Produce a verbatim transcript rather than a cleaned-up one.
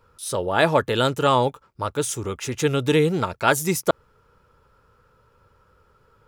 सवाय हॉटेलांत रावंक म्हाका सुरक्षेचे नदरेन नाकाच दिसता.